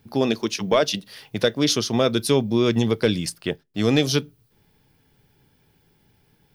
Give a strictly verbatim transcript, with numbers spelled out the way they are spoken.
нікого не хочу бачити. І так вийшло, що в мене до цього були одні вокалістки. І вони вже